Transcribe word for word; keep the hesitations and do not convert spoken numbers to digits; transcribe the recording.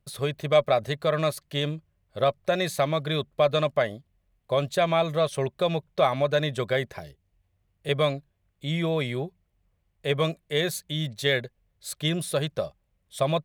ହୋଇଥିବା ପ୍ରାଧିକରଣ ସ୍କିମ୍ ରପ୍ତାନି ସାମଗ୍ରୀ ଉତ୍ପାଦନ ପାଇଁ କଞ୍ଚାମାଲର ଶୁଳ୍କମୁକ୍ତ ଆମଦାନୀ ଯୋଗାଇଥାଏ ଏବଂ ଇ ଓ ୟୁ ଏବଂ ଏସ୍ ଇ ଜେଡ୍ ସ୍କିମ୍ ସହିତ ସମତୁଲ